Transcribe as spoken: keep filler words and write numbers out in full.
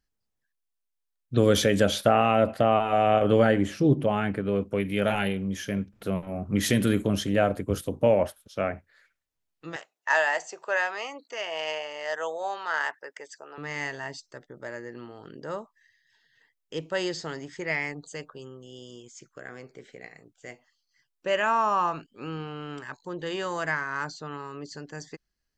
dove sei già stata, dove hai vissuto anche, dove poi dirai mi sento, mi sento di consigliarti questo posto, sai? Beh, allora, sicuramente Roma, perché secondo me è la città più bella del mondo. E poi io sono di Firenze, quindi sicuramente Firenze. Però, mm, appunto, io ora sono, mi sono trasferita